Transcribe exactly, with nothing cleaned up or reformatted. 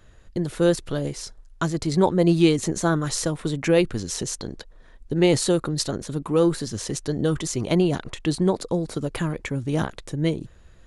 In the first place, as it is not many years since I myself was a draper's assistant, the mere circumstance of a grocer's assistant noticing any act does not alter the character of the act to me.